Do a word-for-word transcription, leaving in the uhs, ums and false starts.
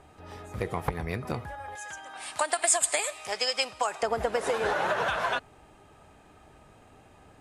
¿De confinamiento? ¿Cuánto pesa usted? ¿A ti qué te importa cuánto pesa yo?